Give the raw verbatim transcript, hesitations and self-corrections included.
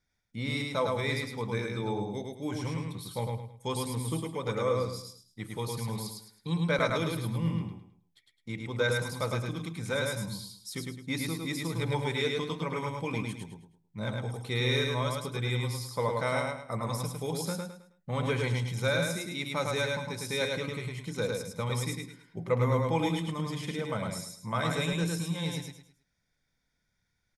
E talvez o poder do Goku juntos fo- fôssemos superpoderosos e fôssemos imperadores do mundo e pudéssemos fazer tudo o que quiséssemos, se- isso, isso removeria todo o problema político, né? Porque nós poderíamos colocar a nossa força onde a gente quisesse e fazer acontecer aquilo que a gente quisesse. Então, esse, o problema político não existiria mais. Mas ainda assim, exi-